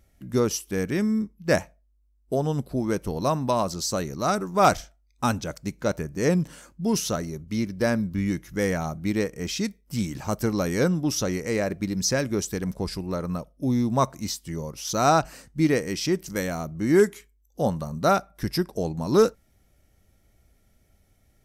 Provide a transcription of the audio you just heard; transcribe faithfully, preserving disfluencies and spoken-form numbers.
gösterimde onun kuvveti olan bazı sayılar var. Ancak dikkat edin, bu sayı birden büyük veya bire eşit değil. Hatırlayın, bu sayı eğer bilimsel gösterim koşullarına uymak istiyorsa bire eşit veya büyük, ondan da küçük olmalı.